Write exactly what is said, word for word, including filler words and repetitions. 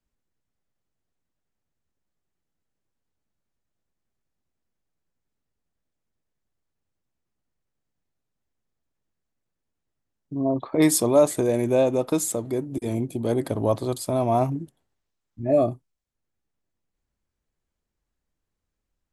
آه، كويس والله. اصل يعني ده ده قصة بجد، يعني انت بقالك اربعتاشر سنة معاهم. اه.